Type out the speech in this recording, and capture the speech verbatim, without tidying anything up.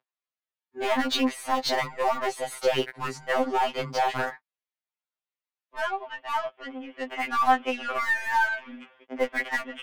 Managing such an enormous estate was no light endeavor. Well, without the use of technology or um, different types of